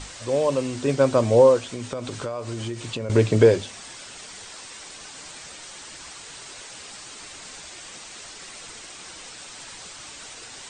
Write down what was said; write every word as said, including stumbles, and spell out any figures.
dona, não tem tanta morte, não tem tanto caso do jeito que tinha na Breaking Bad?